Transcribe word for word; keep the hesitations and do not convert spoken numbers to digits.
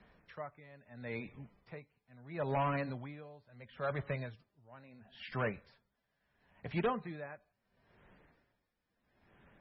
truck in and they take and realign the wheels and make sure everything is running straight. If you don't do that,